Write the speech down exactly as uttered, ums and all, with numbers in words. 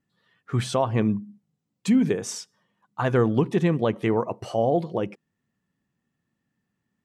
who saw him do this either looked at him like they were appalled, like,